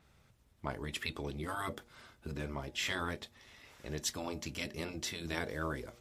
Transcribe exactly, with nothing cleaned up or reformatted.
Might reach people in Europe who then might share it, and it's going to get into that area.